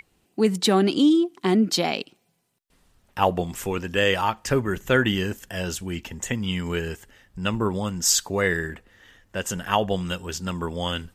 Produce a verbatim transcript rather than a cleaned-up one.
with John E. and Jay. Album for the day, October thirtieth, as we continue with Number One Squared. That's an album that was number one